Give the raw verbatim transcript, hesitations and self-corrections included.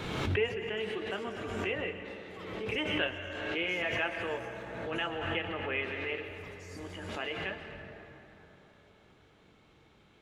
Ustedes están insultando entre ustedes. ¿Qué cresta? ¿Que acaso una mujer no puede tener muchas parejas?